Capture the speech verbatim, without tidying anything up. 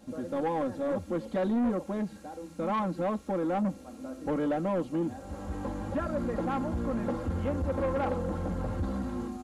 Estamos avanzados. Pues qué alivio, pues. Están avanzados por el ano. Por el ano dos mil. Ya regresamos con el siguiente programa.